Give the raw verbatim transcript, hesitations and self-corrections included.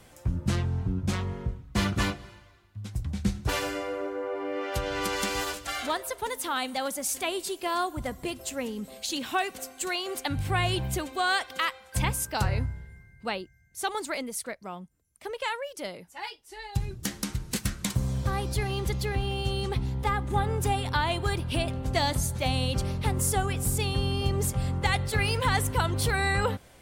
Once upon a time, there was a stagey girl with a big dream. She hoped, dreamed and prayed to work at Tesco. Wait, someone's written this script wrong. Can we get a redo? Take two. I dreamed a dream that one day I would hit the stage. And so it seems that dream has come true.